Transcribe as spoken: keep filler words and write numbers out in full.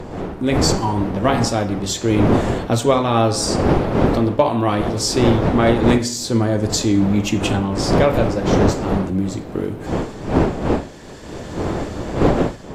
Links on the right hand side of your screen, as well as on the bottom right you'll see my links to my other two YouTube channels, Gareth Evans Extras and The Music Brew.